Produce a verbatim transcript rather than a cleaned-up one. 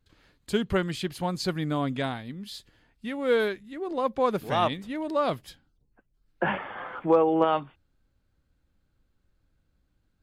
Two premierships, one seventy-nine games. You were you were loved by the fans. Loved. You were loved. Well, um,